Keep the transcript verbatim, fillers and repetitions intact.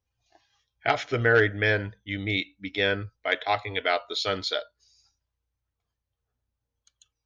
Half the married men you meet begin by talking about the sunset.